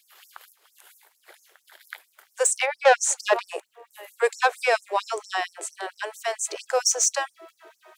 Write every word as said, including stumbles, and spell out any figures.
This area of study, recovery of wildlands in an unfenced ecosystem,